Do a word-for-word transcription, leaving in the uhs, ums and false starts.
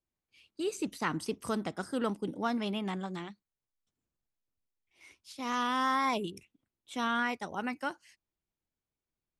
ยี่สิบสามสิบคนแต่ก็คือรวมคุณอ้วนไว้ในนั้นแล้วนะใช่ใช่แต่ว่ามันก็